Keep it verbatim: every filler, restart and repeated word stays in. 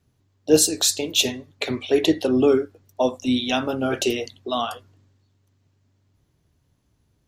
This extension completed the loop of the Yamanote Line.